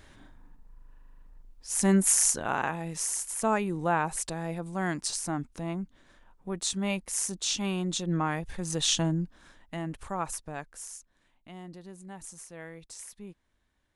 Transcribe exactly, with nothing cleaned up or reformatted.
Since I saw you last, I have learnt something which makes a change in my position and prospects, and it is necessary to speak.